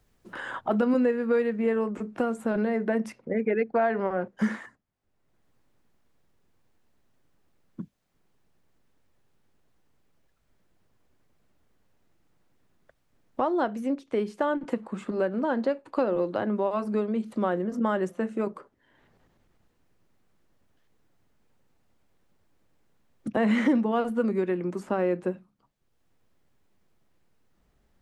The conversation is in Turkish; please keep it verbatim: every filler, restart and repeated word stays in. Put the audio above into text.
Adamın evi böyle bir yer olduktan sonra evden çıkmaya gerek var mı? Valla bizimki de işte Antep koşullarında ancak bu kadar oldu. Hani boğaz görme ihtimalimiz maalesef yok. Boğaz'da mı görelim bu sayede?